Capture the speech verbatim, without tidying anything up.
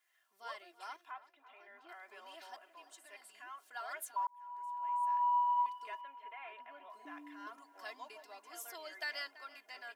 Vareva, Poli ಹತ್ತು ನಿಮಿಷಗಳಲ್ಲಿ France ಖಂಡಿತವಾಗೂ ಸೋಲ್ತಾರೆ ಅನ್ಕೊಂಡಿದ್ದೆ ನಾನು.